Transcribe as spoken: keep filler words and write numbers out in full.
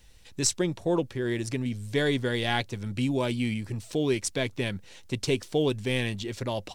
The spring portal period is going to be very, very active, and B Y U, you can fully expect them to take full advantage if at all possible.